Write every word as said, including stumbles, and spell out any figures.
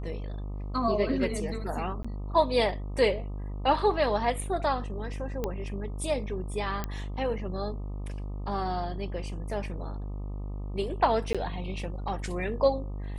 对了，哦、一个一个角色，然后后面对，然后后面我还测到什么，说是我是什么建筑家，还有什么呃那个什么叫什么领导者还是什么哦，主人公。